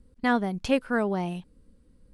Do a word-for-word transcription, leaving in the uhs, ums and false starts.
Now then, take her away."